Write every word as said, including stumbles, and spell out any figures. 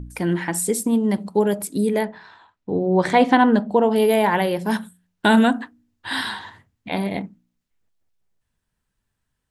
كان محسسني ان الكورة تقيلة، وخايفة انا من الكورة وهي جاية عليا. فاهمة؟ آه،